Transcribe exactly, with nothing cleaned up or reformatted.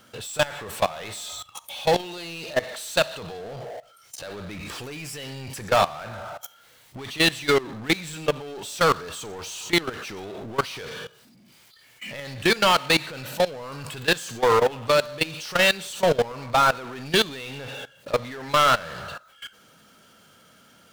sacrifice, wholly acceptable, that would be pleasing to God, which is your reasonable service or spiritual worship. And do not be conformed to this world, but be transformed by the renewing of your mind,